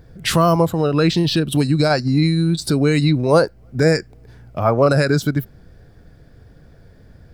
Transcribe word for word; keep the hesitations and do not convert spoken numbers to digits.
trauma from relationships where you got used to where you want that, oh, I want to have this fifty